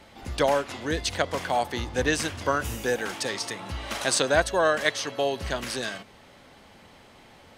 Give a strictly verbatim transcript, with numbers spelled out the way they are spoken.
dark, rich cup of coffee that isn't burnt and bitter tasting. And so that's where our extra bold comes in.